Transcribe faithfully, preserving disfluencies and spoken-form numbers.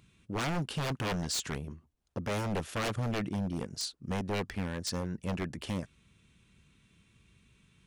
While camped on the stream, a band of five hundred Indians made their appearance and entered the camp.